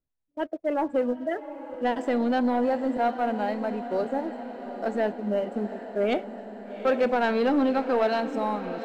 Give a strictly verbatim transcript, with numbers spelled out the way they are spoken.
Fíjate que la segunda, la segunda no había pensado para nada en mariposas, o sea, se me, se me fue, porque para mí los únicos que vuelan son